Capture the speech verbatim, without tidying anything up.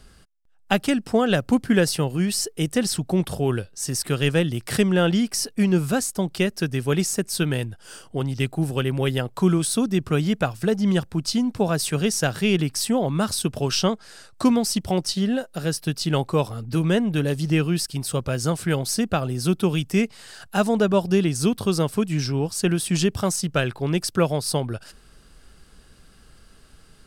À quel point la population russe est-elle sous contrôle? C'est ce que révèlent les Kremlin Leaks, une vaste enquête dévoilée cette semaine. On y découvre les moyens colossaux déployés par Vladimir Poutine pour assurer sa réélection en mars prochain. Comment s'y prend-il? Reste-t-il encore un domaine de la vie des Russes qui ne soit pas influencé par les autorités? Avant d'aborder les autres infos du jour, c'est le sujet principal qu'on explore ensemble.